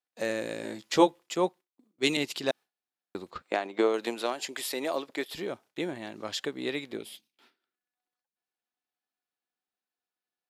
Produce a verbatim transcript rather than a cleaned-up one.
Eee, çok çok beni etkiler yani gördüğüm zaman çünkü seni alıp götürüyor, değil mi? Yani başka bir yere gidiyorsun.